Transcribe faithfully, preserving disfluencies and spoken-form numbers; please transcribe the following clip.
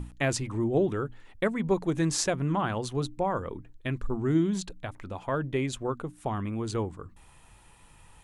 As he grew older, every book within seven miles was borrowed and perused after the hard day's work of farming was over.